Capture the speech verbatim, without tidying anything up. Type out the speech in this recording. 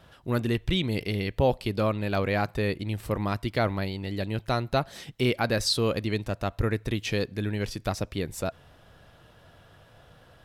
una delle prime e poche donne laureate in informatica ormai negli anni ottanta, e adesso è diventata prorettrice dell'Università Sapienza.